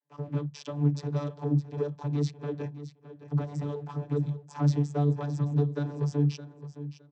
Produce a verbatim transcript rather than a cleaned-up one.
방벽 추정 물체가 동시 뚜렷하게 식별돼 두 가지 새로운 방벽이 사실상 완성됐다는 것을